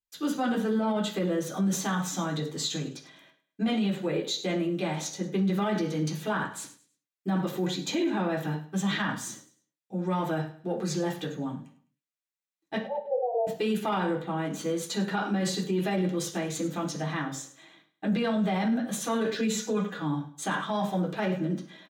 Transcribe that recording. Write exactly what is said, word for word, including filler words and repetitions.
This was one of the large villas on the south side of the street, many of which Denning guessed had been divided into flats. Number forty-two, however, was a house, or rather what was left of one. A couple of F B fire appliances took up most of the available space in front of the house, and beyond them a solitary squad car sat half on the pavement